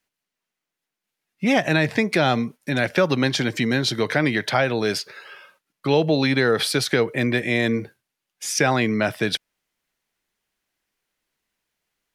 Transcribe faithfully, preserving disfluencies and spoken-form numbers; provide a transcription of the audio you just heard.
Yeah. And I think, um, and I failed to mention a few minutes ago, kind of your title is Global Leader of Cisco End-to-End Selling Methods.